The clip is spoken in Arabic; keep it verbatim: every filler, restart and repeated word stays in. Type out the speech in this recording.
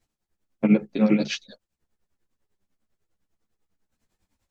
ولا ولا تشتغل؟